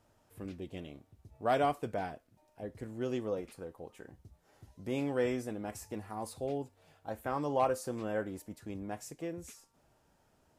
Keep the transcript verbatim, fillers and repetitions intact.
from the beginning. Right off the bat, I could really relate to their culture. Being raised in a Mexican household, I found a lot of similarities between Mexicans